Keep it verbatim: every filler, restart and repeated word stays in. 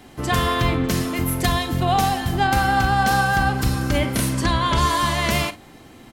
Time, it's time for love. It's time.